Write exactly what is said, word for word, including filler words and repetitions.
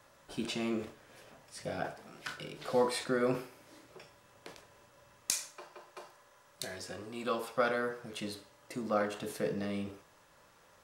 Keychain. It's got a corkscrew. There's a needle threader, which is too large to fit in any